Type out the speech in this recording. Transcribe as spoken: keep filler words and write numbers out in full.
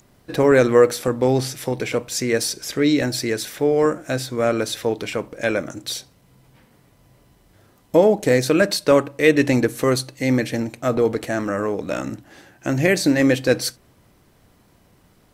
The tutorial works for both Photoshop C S three and C S four as well as Photoshop Elements. Okay, so let's start editing the first image in Adobe Camera Raw then. And here's an image that's